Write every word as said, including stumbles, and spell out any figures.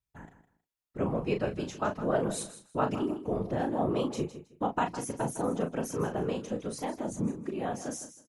Promovido há vinte e quatro anos, o Agrinho conta anualmente com a participação de aproximadamente oitocentas mil crianças